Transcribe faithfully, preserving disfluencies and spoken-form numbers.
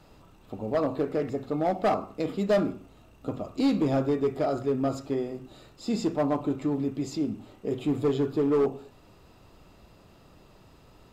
Il faut qu'on voit dans quel cas exactement on parle. Echidami. Si c'est pendant que tu ouvres les piscines et tu fais jeter l'eau